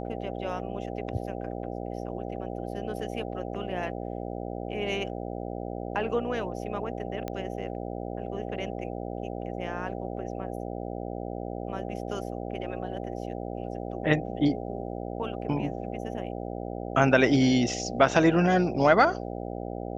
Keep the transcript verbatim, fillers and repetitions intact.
que ya llevan mucho tiempo sin sacar pues, esta última, entonces no sé si de pronto le dan eh, algo nuevo, si me hago entender, puede ser algo diferente y que sea algo pues más, más vistoso, que llame más la atención, no sé tú, En- y, por lo que piensas, que piensas ahí. ándale, ¿y s- va a salir una nueva?